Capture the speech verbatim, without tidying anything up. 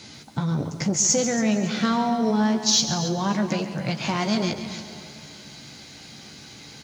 um, considering how much uh, water vapor it had in it,